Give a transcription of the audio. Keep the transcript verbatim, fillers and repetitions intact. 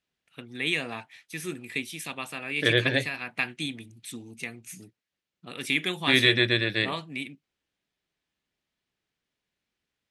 很累了啦，就是你可以去沙巴沙拉越去看一下它当地民族这样子，呃，而且又不用花钱，对对对对对对，然后你